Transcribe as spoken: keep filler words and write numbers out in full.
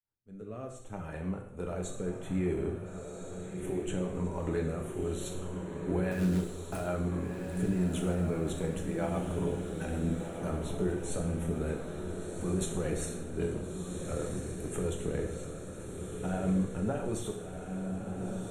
I mean, the last time that I spoke to you for Cheltenham, oddly enough, was when um, Finian's Rainbow was going to the Arkle, and um, Spirit Sun for the well, this race, the, uh, the first race, um, and that was